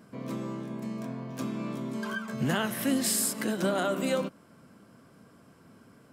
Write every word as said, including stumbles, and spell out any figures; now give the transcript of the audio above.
Naces cada día.